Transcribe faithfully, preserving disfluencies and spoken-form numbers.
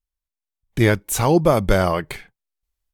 Der Zauberberg.